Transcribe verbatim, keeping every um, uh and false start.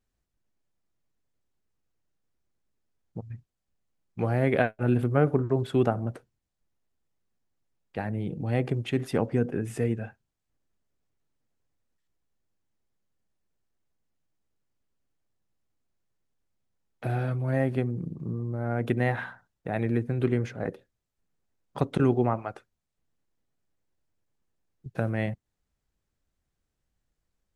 مهاجم، انا اللي في دماغي كلهم سود عامة. يعني مهاجم تشيلسي ابيض ازاي ده؟ آه مهاجم. آه، جناح، يعني الاتنين دول يمشوا عادي. خط الهجوم عامة. تمام.